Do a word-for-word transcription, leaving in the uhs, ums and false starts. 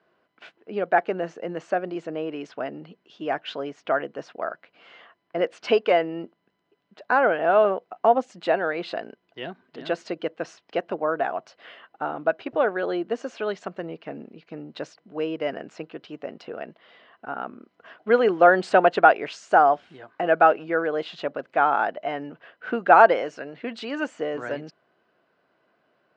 you know, back in the, in the seventies and eighties when he actually started this work. And it's taken, I don't know, almost a generation yeah, to, yeah. just to get this, get the word out. Um, but people are really, this is really something you can, you can just wade in and sink your teeth into and um, really learn so much about yourself yeah. and about your relationship with God and who God is and who Jesus is. Right. And